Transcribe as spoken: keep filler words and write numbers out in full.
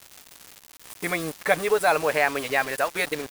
Thì mình gần như bây giờ là mùa hè mình ở nhà mình là giáo viên thì mình